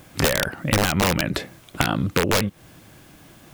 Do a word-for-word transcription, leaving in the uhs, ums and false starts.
there in that moment. Um, but what